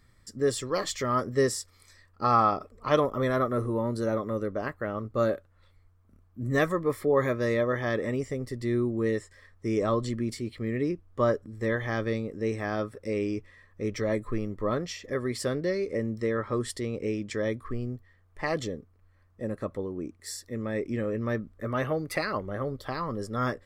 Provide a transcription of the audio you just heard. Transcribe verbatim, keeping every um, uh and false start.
This restaurant, this, uh, I don't, I mean, I don't know who owns it. I don't know their background, but never before have they ever had anything to do with the L G B T community, but they're having, they have a, a drag queen brunch every Sunday, and they're hosting a drag queen pageant in a couple of weeks in my, you know, in my, in my hometown. My hometown is not